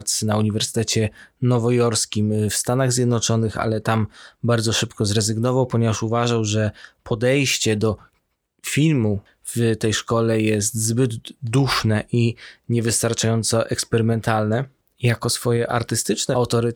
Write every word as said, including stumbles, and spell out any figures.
na Uniwersytecie Nowojorskim w Stanach Zjednoczonych, ale tam bardzo szybko zrezygnował, ponieważ uważał, że podejście do filmu w tej szkole jest zbyt duszne i niewystarczająco eksperymentalne. Jako swoje artystyczne autory